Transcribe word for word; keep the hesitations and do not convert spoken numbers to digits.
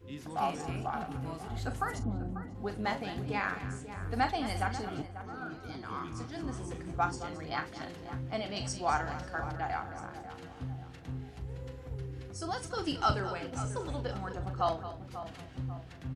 The first one, with methane gas, the methane is actually burned in oxygen. This is a combustion reaction, and it makes water and carbon dioxide. So let's go the other way. This is a little bit more difficult.